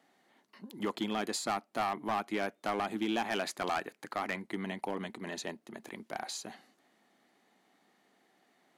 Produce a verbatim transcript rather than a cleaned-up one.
Jokin laite saattaa vaatia, että ollaan hyvin lähellä sitä laitetta kaksikymmentä kolmekymmentä senttimetrin päässä.